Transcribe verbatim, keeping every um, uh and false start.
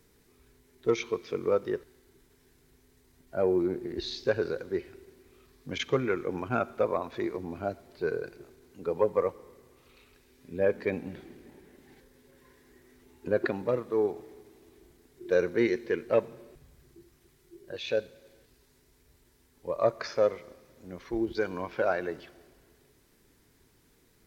تشخط في الواد أو يستهزأ بها. مش كل الأمهات طبعا، في أمهات جبابرة، لكن لكن برضو تربية الأب أشد وأكثر نفوذا وفاعلية.